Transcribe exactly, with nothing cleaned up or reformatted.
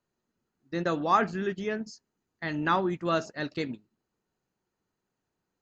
then the world's religions, and now it was alchemy.